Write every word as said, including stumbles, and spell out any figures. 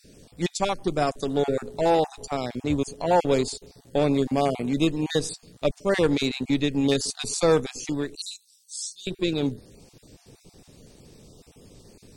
You talked about the Lord all the time. He was always on your mind. You didn't miss a prayer meeting. You didn't miss a service. You were eating, sleeping, and